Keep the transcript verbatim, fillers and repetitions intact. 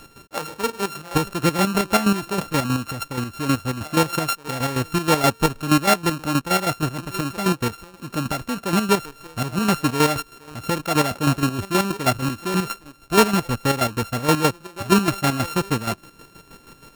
Puesto que Gran Bretaña acoge a muchas coaliciones religiosas, he agradecido la oportunidad de encontrar a sus representantes y compartir con ellos algunas ideas acerca de la contribución que las religiones pueden ofrecer al desarrollo de una sana sociedad